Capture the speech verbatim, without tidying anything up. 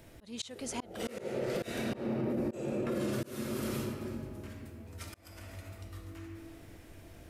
But he shook his head gloomily.